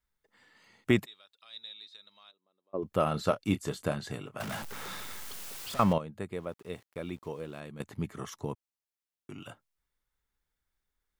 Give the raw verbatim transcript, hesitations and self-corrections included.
pitivät aineellisen maailman valtaansa itsestäänselvänä. Samoin tekevät ehkä likoeläimet mikroskoopilla.